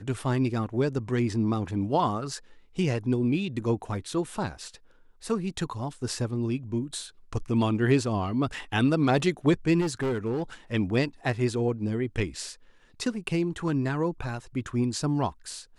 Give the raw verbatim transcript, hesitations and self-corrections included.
to finding out where the brazen mountain was, he had no need to go quite so fast. So he took off the seven-league boots, put them under his arm, and the magic whip in his girdle, and went at his ordinary pace, till he came to a narrow path between some rocks.